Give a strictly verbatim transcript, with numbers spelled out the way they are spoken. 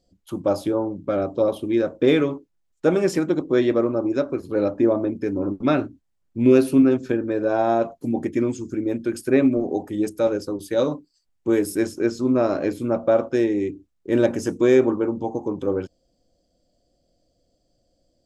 su pasión para toda su vida, pero también es cierto que puede llevar una vida pues relativamente normal. No es una enfermedad como que tiene un sufrimiento extremo o que ya está desahuciado, pues es, es una, es una parte en la que se puede volver un poco controversial.